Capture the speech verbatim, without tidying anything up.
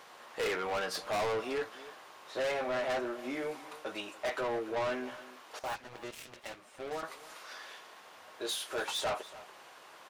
Hey everyone, it's Apollo here. Today I'm going to have a review of the Echo One Platinum Edition M four. This was purchased off